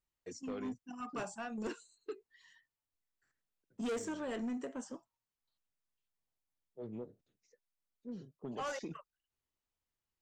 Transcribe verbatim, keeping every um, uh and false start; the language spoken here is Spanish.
Story. ¿Qué estaba pasando? ¿Y eso realmente pasó? Pues no. Pues no, sí.